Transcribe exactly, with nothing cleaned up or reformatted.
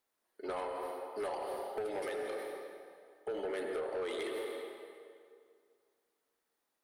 No, no, un momento. Un momento, oye.